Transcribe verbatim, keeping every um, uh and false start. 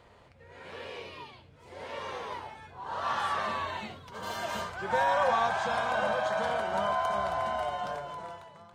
You better watch out what you're gonna